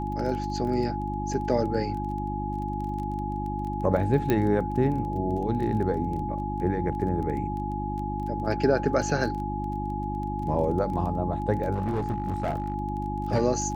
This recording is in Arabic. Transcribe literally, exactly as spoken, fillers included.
ولا ألف وتسعمية ستة وأربعين؟ طب احذف لي اجابتين وقول لي ايه اللي باقيين بقى، ايه الاجابتين اللي باقيين؟ طب ما كده هتبقى سهل. ما هو لا، ما هو انا محتاج، انا دي وسيله مساعده. خلاص